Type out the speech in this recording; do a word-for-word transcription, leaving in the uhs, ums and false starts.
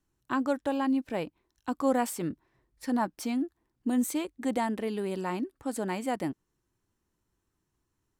आगरतलानिफ्राय अखौरासिम सोनाबथिं मोनसे गोदान railway line फज'नाय जादों।